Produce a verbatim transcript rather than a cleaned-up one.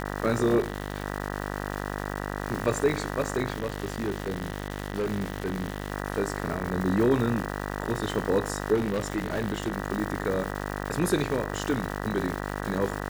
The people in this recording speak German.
Also, was denkst du, was denkst du, was passiert, wenn, wenn, wenn, das, keine Ahnung, wenn Millionen russischer Bots irgendwas gegen einen bestimmten Politiker, es muss ja nicht mal stimmen, unbedingt, ich bin ja auch